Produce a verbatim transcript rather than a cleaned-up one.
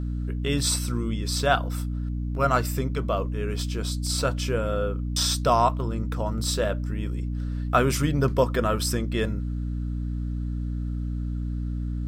is through yourself. When I think about it, it's just such a startling concept, really. I was reading the book and I was thinking,